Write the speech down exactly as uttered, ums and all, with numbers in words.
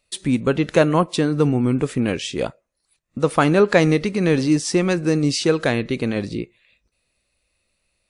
speed, but it cannot change the moment of inertia. The final kinetic energy is same as the initial kinetic energy.